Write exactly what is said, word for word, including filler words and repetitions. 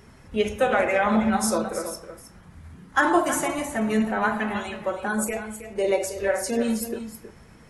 y esto lo agregamos nosotros. Ambos diseños también trabajan en la importancia de la exploración